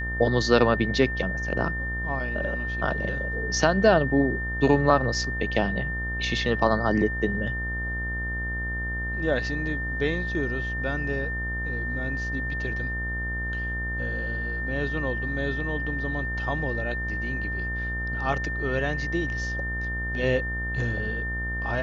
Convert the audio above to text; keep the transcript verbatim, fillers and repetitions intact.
omuzlarıma binecek ya mesela. Aynen o şekilde. Hani sen de hani bu durumlar nasıl peki yani? İş işini falan hallettin mi? Ya şimdi benziyoruz. Ben de e, mühendisliği bitirdim. E, mezun oldum. Mezun olduğum zaman tam olarak dediğin gibi artık öğrenci değiliz. Ve e,